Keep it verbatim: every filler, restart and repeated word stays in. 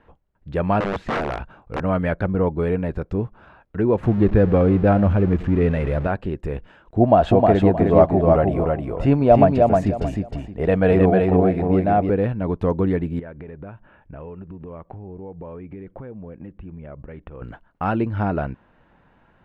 Jamal Musiala ũrĩa wa mĩaka mĩrongo ĩrĩ na ĩtatũ rĩu abungĩte bao ithano harĩ mĩbira ĩna ĩrĩa athakĩte kuma acokereria thutha wa kũgurario. Timu ya Manchester City ĩremereirwo ĩgĩthiĩ na mbere na gũtongoria ligi ya Ngeretha na ũũ nĩ thutha wa kũhũrwo bao igĩrĩ kwa ĩmwe nĩ timu ya Brighton. Erling Haaland